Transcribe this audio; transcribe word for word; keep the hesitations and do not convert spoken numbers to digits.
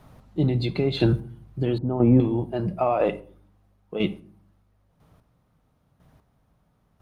In education, there is no you and I. Wait,